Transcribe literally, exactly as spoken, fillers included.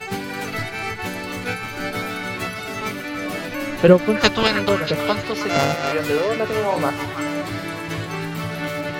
Pero ponte tú en dólares, ¿cuánto sería? ¿Un millón de dólares o más?